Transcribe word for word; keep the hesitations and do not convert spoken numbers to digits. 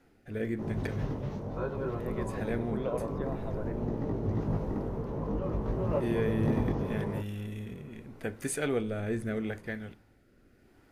حلاقة جدا كمان. هي جت حلاقة كل موت. أراضيها حوالين. هي يعني انت بتسأل ولا عايزني اقول لك يعني ولا؟